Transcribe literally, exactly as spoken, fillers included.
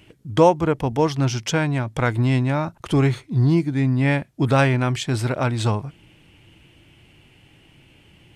dobre, pobożne życzenia, pragnienia, których nigdy nie udaje nam się zrealizować.